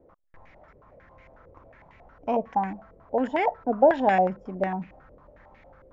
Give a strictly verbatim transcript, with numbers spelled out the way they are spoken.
Это уже обожаю тебя.